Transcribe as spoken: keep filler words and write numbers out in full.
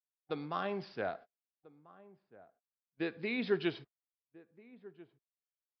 the mindset, the mindset that these are just, that these are just